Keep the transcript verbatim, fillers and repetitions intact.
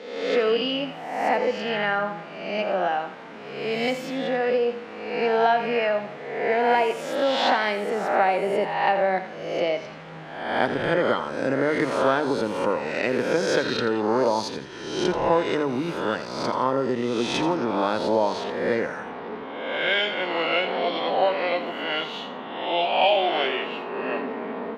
Jody Papagino Niccolo. We miss you, Jody. We love you. Your light still shines as bright as it ever did. At the Pentagon, an American flag was unfurled, and Defense Secretary Lloyd Austin took part in a wreath laying to honor the nearly two hundred lives lost there.